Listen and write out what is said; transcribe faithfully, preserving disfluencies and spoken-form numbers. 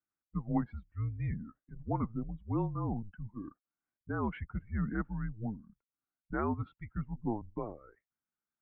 The voices drew near, and one of them was well known to her. Now she could hear every word. Now the speakers were gone by.